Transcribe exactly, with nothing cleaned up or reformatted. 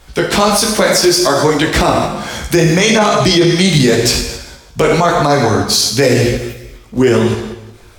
The consequences are going to come. They may not be immediate, but mark my words, they will